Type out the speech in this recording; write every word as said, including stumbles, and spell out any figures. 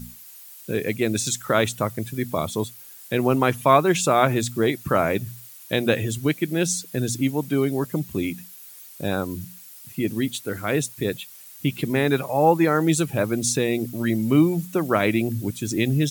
Again, this is Christ talking to the apostles. And when my Father saw his great pride and that his wickedness and his evil doing were complete, um, he had reached their highest pitch, he commanded all the armies of heaven, saying, remove the writing which is in his